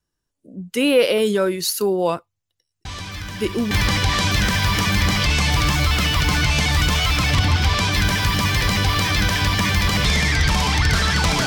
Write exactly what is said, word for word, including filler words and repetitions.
det är jag ju så... Det är o...